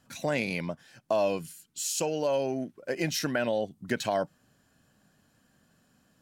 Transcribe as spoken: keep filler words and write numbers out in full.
claim of solo uh, instrumental guitar